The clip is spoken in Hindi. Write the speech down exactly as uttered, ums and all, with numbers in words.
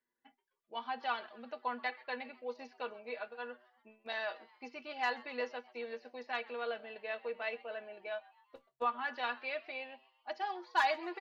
वहां जा मतलब कांटेक्ट करने की कोशिश करूंगी। अगर मैं किसी की हेल्प भी ले सकती हूँ, जैसे कोई साइकिल वाला मिल गया, कोई बाइक वाला मिल गया, तो वहां जाके फिर अच्छा उस साइड में